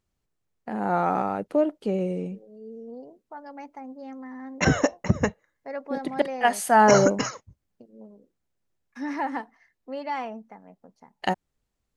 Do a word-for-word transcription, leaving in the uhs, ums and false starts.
Ay, ¿por qué? Sí, cuando me están llamando, pero Yo estoy podemos leer. atrasado. Sí. Mira esta, me escucha.